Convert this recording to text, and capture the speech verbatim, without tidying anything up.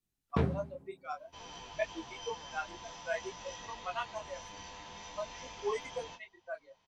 ਅਫਰਾ ਤਫਰੀ ਕਰ ਮੈਂ ਦਿੱਲੀ ਤੋਂ ਮਨਾਲੀ ਤੱਕ ਡਰਾਈਵਿੰਗ ਕਰਨ ਤੋਂ ਮਨਾ ਕਰ ਰਿਹਾ ਸੀ, ਪਰ ਮੈਨੂੰ ਕੋਈ ਵੀ ਵਿਕਲਪ ਨਹੀਂ ਦਿੱਤਾ ਗਿਆ।